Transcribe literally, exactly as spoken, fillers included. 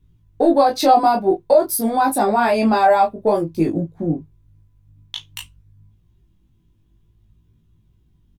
Ụgwọ Chioma bụ otu nwata nwaanyị mara akwụkwọ nke ukwuu.